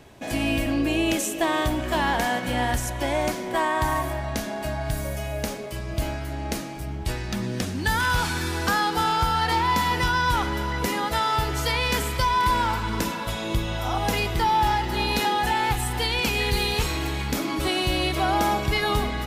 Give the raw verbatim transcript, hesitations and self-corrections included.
Dirmi stanca di aspettare. No, amore, no, io non ci sto. O ritorni o resti lì, non vivo più